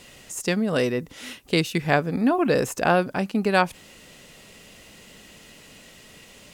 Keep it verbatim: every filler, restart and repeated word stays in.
stimulated, in case you haven't noticed. Uh, I can get off